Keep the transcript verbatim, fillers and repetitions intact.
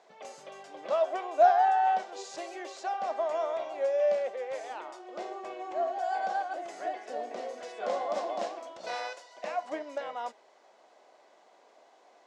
Love from there to sing your song, yeah. Ooh, love is written in stone. Every man I'm